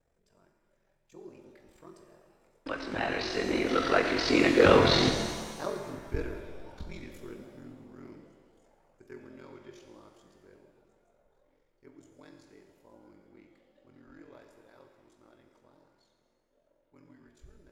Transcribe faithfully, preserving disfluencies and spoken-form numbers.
Joel even confronted Alec. What's the matter, Sidney? You look like you've seen a ghost. Alec grew bitter and pleaded for a new room, but there were no additional options available. It was Wednesday the following week when we realized that Alec was not in class. When we returned